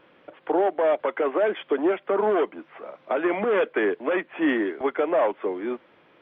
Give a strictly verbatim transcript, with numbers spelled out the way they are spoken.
Спроба показаць, што нешта робіцца. Але мэты знайсці выканаўцаў